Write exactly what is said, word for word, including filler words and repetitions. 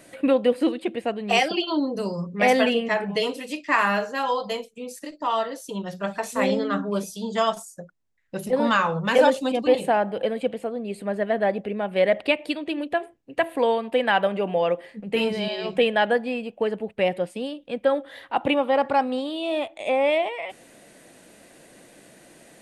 Meu Deus, eu não tinha pensado É nisso. lindo, mas É para ficar lindo. dentro de casa ou dentro de um escritório, assim, mas para ficar saindo na rua Gente, assim, nossa, eu eu fico não, mal. Mas eu eu não acho muito tinha bonito. pensado, eu não tinha pensado nisso, mas é verdade, primavera. É porque aqui não tem muita, muita flor, não tem nada onde eu moro. Não tem, eh, não Entendi. tem nada de, de coisa por perto assim. Então, a primavera pra mim é,